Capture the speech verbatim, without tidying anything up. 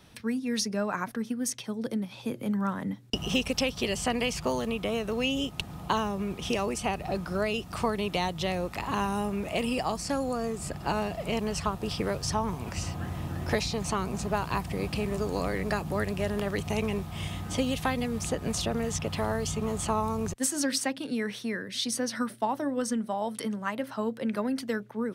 three years ago after he was killed in a hit and run. He could take you to Sunday school any day of the week. Um, he always had a great corny dad joke. Um, and he also was, uh, in his hobby, he wrote songs, Christian songs about after he came to the Lord and got born again and everything. And so you'd find him sitting, strumming his guitar, singing songs. This is her second year here. She says her father was involved in Light of Hope and going to their group.